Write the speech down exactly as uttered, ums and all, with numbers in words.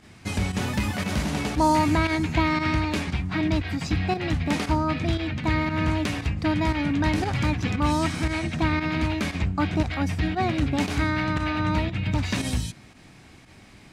もう満載破滅してみて飛びたいトラウマの味も反対お手お座りではいよし